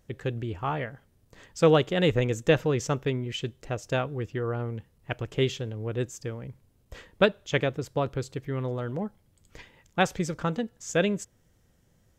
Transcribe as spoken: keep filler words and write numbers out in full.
It could be higher. So like anything, it's definitely something you should test out with your own application and what it's doing. But check out this blog post if you want to learn more. Last piece of content, settings.